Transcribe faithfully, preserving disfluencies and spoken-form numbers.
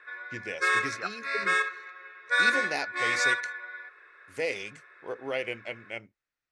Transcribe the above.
this, because yep. even even that basic, vague, right, and, and, and